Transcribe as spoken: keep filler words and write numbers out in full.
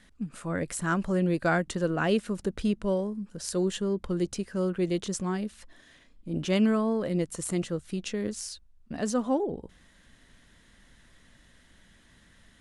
For example, in regard to the life of the people, the social, political, religious life, in general, in its essential features, as a whole.